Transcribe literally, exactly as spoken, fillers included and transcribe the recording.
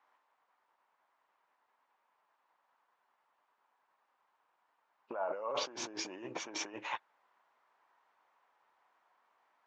Claro, sí, sí, sí, sí, sí.